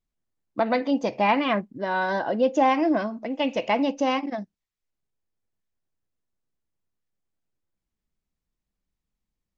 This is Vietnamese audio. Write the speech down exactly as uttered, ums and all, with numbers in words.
Bánh bánh canh chả cá nào? Là ở Nha Trang á hả? Bánh canh chả cá Nha Trang hả?